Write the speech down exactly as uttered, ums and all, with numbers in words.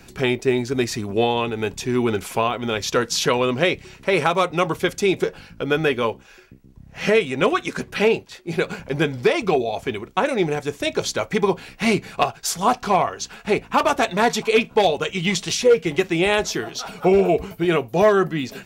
paintings, and they see one, and then two, and then five, and then I start showing them, hey, hey, how about number fifteen? And then they go, hey, you know what you could paint? You know, and then they go off into it. I don't even have to think of stuff. People go, hey, uh, slot cars. Hey, how about that magic eight ball that you used to shake and get the answers? Oh, you know, Barbies.